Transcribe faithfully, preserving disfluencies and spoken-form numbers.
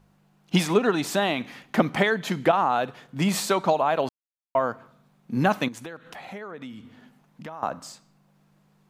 He's literally saying, compared to God, these so-called idols are nothings. They're parody gods.